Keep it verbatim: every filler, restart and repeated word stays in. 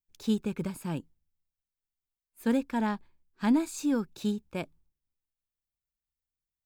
聞いてください。それから話を聞いて、